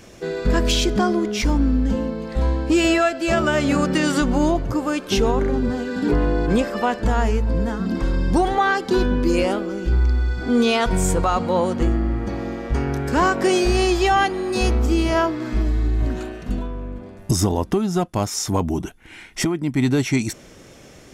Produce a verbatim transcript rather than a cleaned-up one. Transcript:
Как считал ученый, ее делают из буквы черной. Не хватает нам бумаги белой, нет свободы, как ее не делай. Золотой запас свободы. Сегодня передача из